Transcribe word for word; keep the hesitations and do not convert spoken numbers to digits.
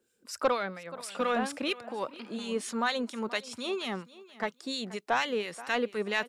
Вскроем ее. Вскроем да? скрипку и с маленьким уточнением, какие детали стали появляться